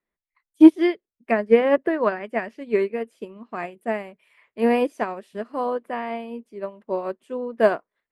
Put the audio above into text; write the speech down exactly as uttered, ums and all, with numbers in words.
其实感觉对我来讲是有一个情怀在，因为小时候在吉隆坡住的，